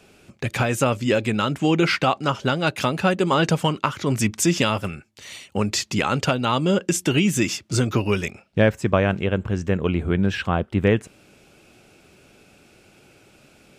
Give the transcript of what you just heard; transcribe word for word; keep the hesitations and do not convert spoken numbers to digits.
Der Kaiser, wie er genannt wurde, starb nach langer Krankheit im Alter von achtundsiebzig Jahren. Und die Anteilnahme ist riesig, Sönke Röhling. Ja, F C Bayern Ehrenpräsident Uli Hoeneß schreibt, die Welt